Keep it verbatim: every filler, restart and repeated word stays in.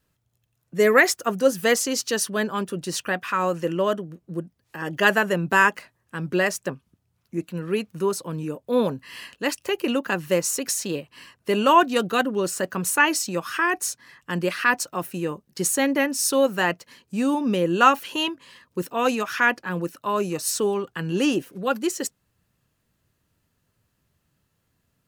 The rest of those verses just went on to describe how the Lord would uh, gather them back and bless them. You can read those on your own. Let's take a look at verse six here. The Lord your God will circumcise your hearts and the hearts of your descendants so that you may love him with all your heart and with all your soul and live. What this is